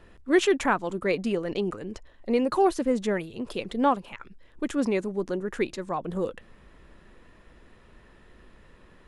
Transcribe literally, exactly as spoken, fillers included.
Richard travelled a great deal in England, and in the course of his journeying came to Nottingham, which was near the woodland retreat of Robin Hood.